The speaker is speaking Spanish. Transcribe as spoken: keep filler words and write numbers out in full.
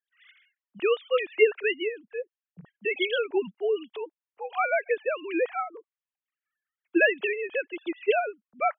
Yo soy fiel creyente de que en algún punto, ojalá que sea muy lejano, la inteligencia artificial va a